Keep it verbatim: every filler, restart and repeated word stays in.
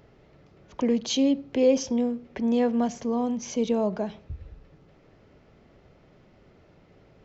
включи песню пневмослон серега